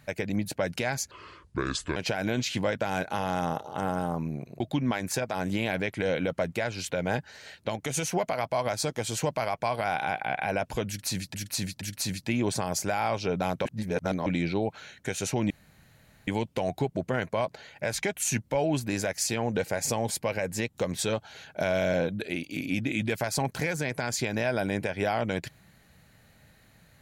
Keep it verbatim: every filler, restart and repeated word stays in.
l'Académie du podcast. Ben, c'est un... un challenge qui va être en, en, en beaucoup de mindset en lien avec le, le podcast, justement. Donc, que ce soit par rapport à ça, que ce soit par rapport à, à, à la productivité, productivité au sens large dans ton dans tous les jours, que ce soit au niveau niveau de ton couple ou peu importe, est-ce que tu poses des actions de façon sporadique comme ça euh, et, et de façon très intentionnelle à l'intérieur d'un